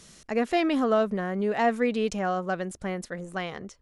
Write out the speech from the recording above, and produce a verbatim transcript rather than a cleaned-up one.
Agafé Mihalovna knew every detail of Levin's plans for his land.